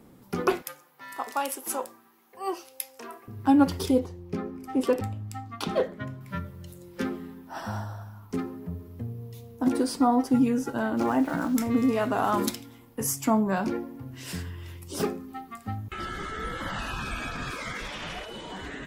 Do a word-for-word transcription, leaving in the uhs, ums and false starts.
Oh, why is it so... Mm. I'm not a kid. He's like... I'm too small to use uh, the lighter. Maybe the other arm is stronger.